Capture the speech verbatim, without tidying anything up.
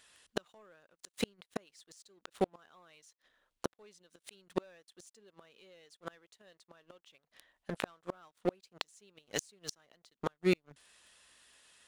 The horror of the fiend face was still before my eyes. The poison of the fiend words was still in my ears when I returned to my lodging and found Ralph waiting to see me as soon as I entered my room.